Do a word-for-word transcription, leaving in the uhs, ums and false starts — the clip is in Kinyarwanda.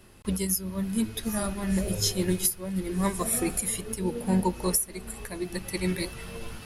Kugeza ubu ntiturabona ikintu gisobanura impamvu Afurika ifite ubukungu bwose ariko ikaba idatera imbere.